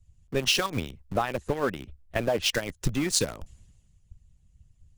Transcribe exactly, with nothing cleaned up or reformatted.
Then show me thine authority and thy strength to do so.